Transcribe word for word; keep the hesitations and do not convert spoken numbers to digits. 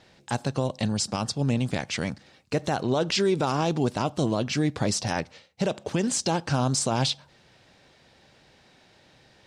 ethical, and responsible manufacturing. Get that luxury vibe without the luxury price tag. Hit up quince.com slash